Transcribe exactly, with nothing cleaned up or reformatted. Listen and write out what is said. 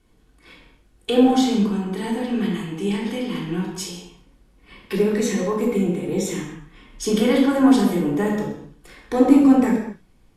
Hemos encontrado el manantial de la noche. Creo que es algo que te interesa. Si quieres podemos hacer un trato. Ponte en contacto.